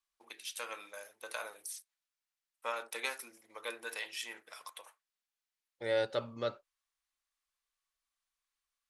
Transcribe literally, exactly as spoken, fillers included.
ممكن تشتغل داتا اناليست، فاتجهت لمجال داتا انجينير اكتر. آه، طب ما